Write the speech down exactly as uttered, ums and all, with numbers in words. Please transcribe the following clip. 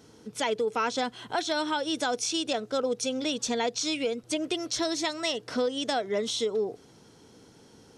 再度发生。二十二号一早七点，各路警力前来支援，紧盯车厢内可疑的人事物。